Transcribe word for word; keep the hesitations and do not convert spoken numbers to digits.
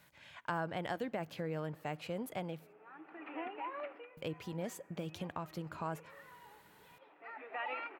um, and other bacterial infections. And if a penis, they can often cause